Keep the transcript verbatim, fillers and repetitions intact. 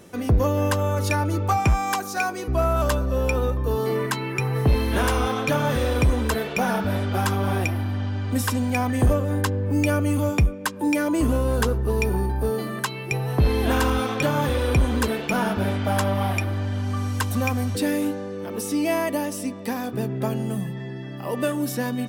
Me bo, shami bo, shami bo. Now da e umre ba me ba wa. Me sing nyami ho, nyami ho, nyami ho. Now da e umre ba me ba wa. Tna me chain, na me see ada si ka be pano. Au be usami